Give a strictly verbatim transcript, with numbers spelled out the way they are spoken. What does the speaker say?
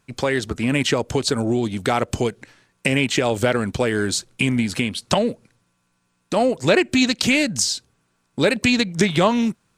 players, but the N H L puts in a rule you've got to put N H L veteran players in these games. Don't. Don't. Let it be the kids. Let it be the, the young